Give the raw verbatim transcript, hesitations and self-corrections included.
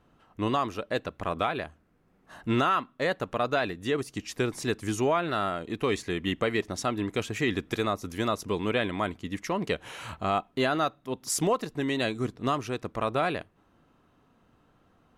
Но нам же это продали. Нам это продали. Девочке четырнадцать лет визуально, и то, если ей поверить, на самом деле, мне кажется, вообще или тринадцать-двенадцать было, ну реально маленькие девчонки. И она вот смотрит на меня и говорит, нам же это продали.